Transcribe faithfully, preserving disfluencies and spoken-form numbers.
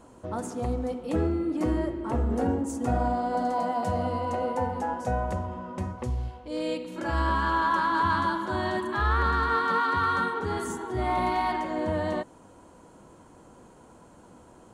Als jy my in jou armen sluit, ek vraag het aan de sterren.